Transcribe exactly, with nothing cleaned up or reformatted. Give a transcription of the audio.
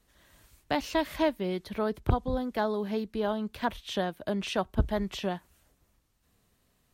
Bellach hefyd roedd pobl yn galw heibio ein cartref yn siop y pentre.